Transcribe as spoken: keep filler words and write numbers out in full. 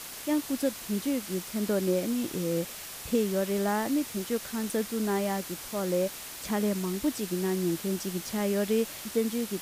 yang kuzo tinju gi tendo ne ni e pe yorela ni tinju kanza du na ya gi thole chale mangbu ji gi na ning ken ji gi cha yore tinju gi